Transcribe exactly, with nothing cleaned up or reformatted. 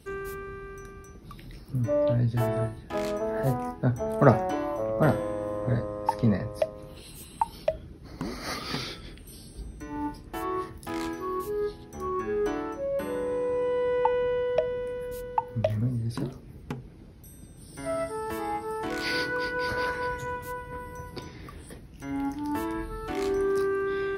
うん、大丈夫大丈夫。はい、あ、ほらほらこれ好きなやつ。眠いでしょ。